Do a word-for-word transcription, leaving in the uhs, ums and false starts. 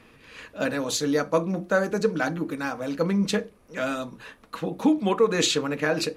અને ઓસ્ટ્રેલિયા પગ મૂકતા હોય તો જેમ લાગ્યું કે ના વેલકમિંગ છે, ખૂબ મોટો દેશ છે મને ખ્યાલ છે,